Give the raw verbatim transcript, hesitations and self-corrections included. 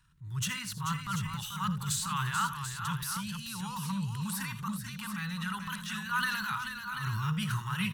मुझे इस बात पर बहुत गुस्सा आया जब सीईओ हम दूसरी पंक्ति के मैनेजरों पर चिल्लाने लगा और वह भी हमारी